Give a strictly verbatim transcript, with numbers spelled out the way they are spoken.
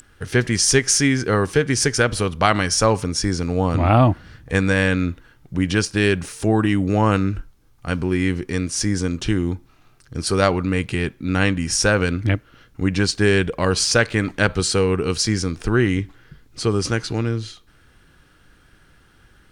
or fifty-six seasons or fifty-six episodes by myself in season one. Wow. And then we just did forty-one, I believe, in season two. And so that would make it ninety-seven. Yep. We just did our second episode of season three. So this next one is